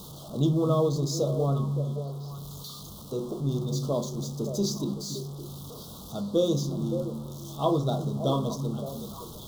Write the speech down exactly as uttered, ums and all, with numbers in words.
And even when I was in set one, they put me in this class with statistics, and basically I was like the dumbest in the